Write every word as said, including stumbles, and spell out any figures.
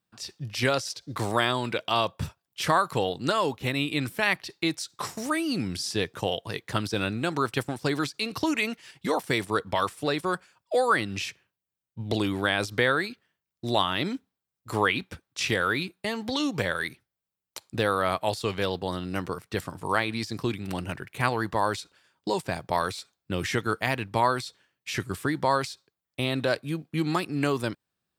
just ground up charcoal. No, Kenny, in fact, it's creamsicle. It comes in a number of different flavors, including your favorite barf flavor, orange, blue raspberry, lime, grape, cherry, and blueberry. They're uh, also available in a number of different varieties, including one hundred calorie bars, low-fat bars, no sugar added bars, sugar-free bars, and uh, you, you might know them